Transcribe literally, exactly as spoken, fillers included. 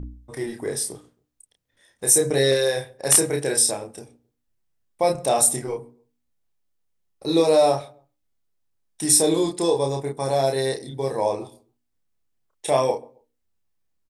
anche di questo. È sempre, è sempre interessante. Fantastico. Allora ti saluto, vado a preparare il bon roll. Ciao.